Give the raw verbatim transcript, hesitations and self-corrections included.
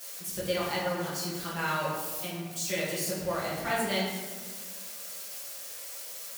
but they don't ever want to come out and straight up just support a president.